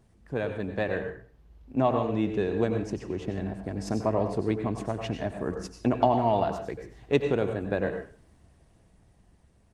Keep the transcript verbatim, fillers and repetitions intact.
could have been better. Not only the women's situation in Afghanistan, but also reconstruction efforts, and on all aspects. It could have been better.